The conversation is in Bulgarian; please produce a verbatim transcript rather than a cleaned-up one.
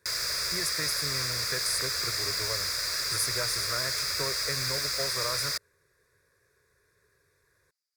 и естествения имунитет след преболедуване. За сега се знае, че той е много по-заразен